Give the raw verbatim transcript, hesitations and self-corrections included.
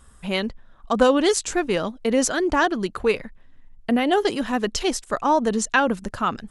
hand, although it is trivial, it is undoubtedly queer, and I know that you have a taste for all that is out of the common.